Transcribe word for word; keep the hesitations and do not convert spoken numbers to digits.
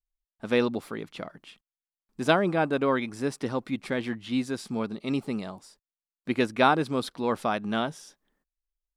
Available free of charge. Desiring God dot org exists to help you treasure Jesus more than anything else, because God is most glorified in us